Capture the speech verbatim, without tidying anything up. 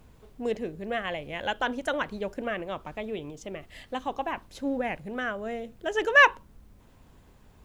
มือถือขึ้นมาอะไรเงี้ยแล้วตอนที่จังหวะที่ยกขึ้นมานึกออกปะก็อยู่อย่างงี้ใช่ไหมแล้วเขาก็แบบชูแหวนขึ้นมาเว้ยแล้วฉันก็แบบ